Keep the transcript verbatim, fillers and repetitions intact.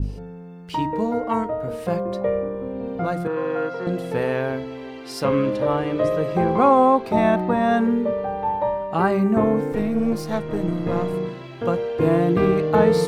People aren't perfect, life isn't fair. Sometimes the hero can't win. I know things have been rough, but Benny, I